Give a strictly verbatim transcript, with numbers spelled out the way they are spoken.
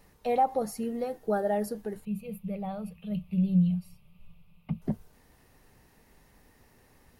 Era posible cuadrar superficies de lados rectilíneos.